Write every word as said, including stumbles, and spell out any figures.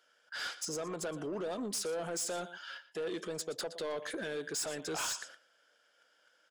Zusammen mit seinem Bruder, Sir heißt er, der übrigens bei Top Dog äh, gesigned ist.